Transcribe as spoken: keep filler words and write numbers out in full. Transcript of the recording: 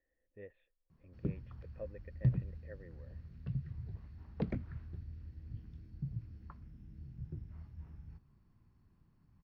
This engaged the public attention everywhere.